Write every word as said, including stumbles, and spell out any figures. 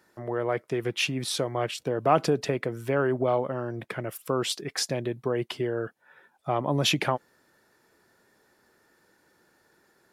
where like they've achieved so much. They're about to take a very well-earned kind of first extended break here, um, unless you count